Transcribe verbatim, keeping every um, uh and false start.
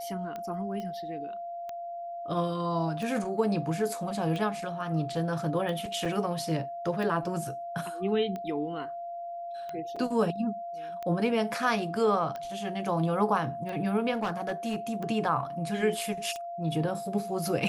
香啊，早上我也想吃这个。哦，就是如果你不是从小就这样吃的话，你真的很多人去吃这个东西都会拉肚子。啊，因为油嘛，确实。对，因为嗯我们那边看一个就是那种牛肉馆、牛牛肉面馆，它的地地不地道，你就是嗯去吃，你觉得糊不糊嘴？